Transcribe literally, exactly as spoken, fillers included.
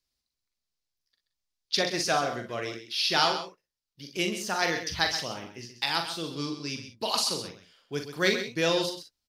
Check this out, everybody. Shout, the Insider text line is absolutely bustling with great bills